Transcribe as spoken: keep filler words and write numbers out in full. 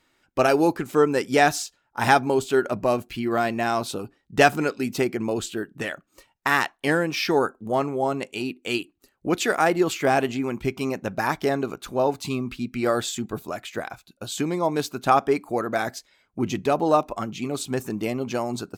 But I will confirm that, yes, I have Mostert above Perine now, so definitely taking Mostert there. At Aaron Short, one one eight eight. What's your ideal strategy when picking at the back end of a twelve-team P P R Superflex draft? Assuming I'll miss the top eight quarterbacks, would you double up on Geno Smith and Daniel Jones at the